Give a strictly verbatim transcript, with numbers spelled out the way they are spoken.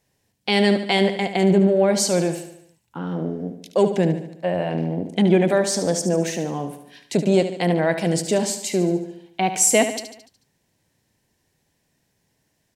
And, um, and, and the more sort of um, open um, and universalist notion of to be a, an American is just to accept